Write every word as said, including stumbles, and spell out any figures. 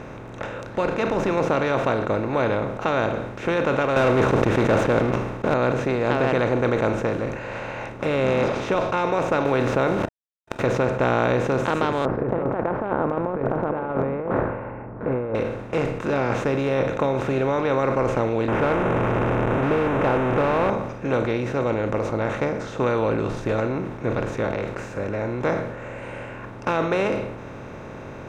¿Por qué pusimos arriba Falcon? Bueno, a ver, yo voy a tratar de dar mi justificación. A ver si antes ver. que la gente me cancele. Eh, yo amo a Sam Wilson. Eso está... Eso es, amamos. Eso, en esta casa amamos a Sam. Eh, esta serie confirmó mi amor por Sam Wilson. Me encantó lo que hizo con el personaje. Su evolución me pareció excelente. Amé